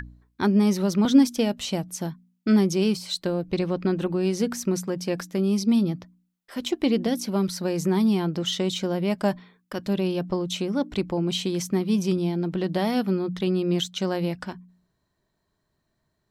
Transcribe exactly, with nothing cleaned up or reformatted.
Одна из возможностей — общаться. Надеюсь, что перевод на другой язык смысла текста не изменит. Хочу передать вам свои знания о душе человека, которые я получила при помощи ясновидения, наблюдая внутренний мир человека.